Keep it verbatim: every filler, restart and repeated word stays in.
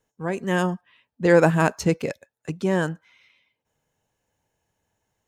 Right now, they're the hot ticket. Again,